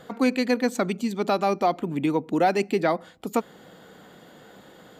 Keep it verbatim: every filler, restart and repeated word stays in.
आपको एक एक करके सभी चीज़ बताता हूँ, तो आप लोग वीडियो को पूरा देख के जाओ। तो सब